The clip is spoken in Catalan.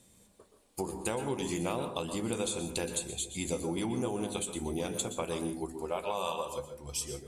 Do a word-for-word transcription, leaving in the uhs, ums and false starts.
Porteu l'original al llibre de sentències i deduïu-ne una testimoniança per a incorporar-la a les actuacions.